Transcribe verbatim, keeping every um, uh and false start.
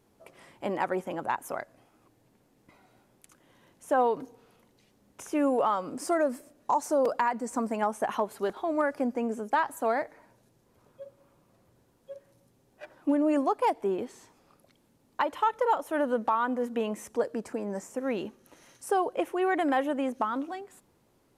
and everything of that sort. So to um, sort of also add to something else that helps with homework and things of that sort, when we look at these, I talked about sort of the bond as being split between the three. So if we were to measure these bond lengths,